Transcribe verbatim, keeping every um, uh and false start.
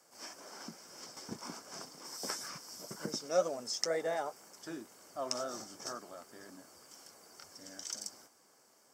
There's another one straight out. Two. Oh, no, that one's a turtle out there, isn't it? Yeah, I think.